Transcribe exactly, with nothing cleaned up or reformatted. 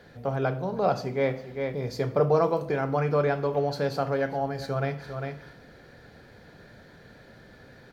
en las góndolas, así que, así que eh, siempre es bueno continuar monitoreando cómo se desarrolla, como mencioné.